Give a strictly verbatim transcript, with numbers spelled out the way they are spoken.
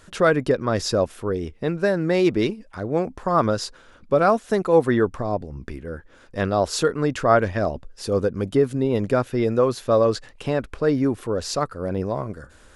Try to get myself free, and then maybe, I won't promise, but I'll think over your problem, Peter, and I'll certainly try to help so that McGivney and Guffey and those fellows can't play you for a sucker any longer.